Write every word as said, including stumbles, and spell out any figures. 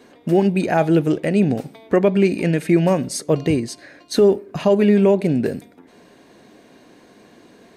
won't be available anymore, probably in a few months or days. So how will you log in then?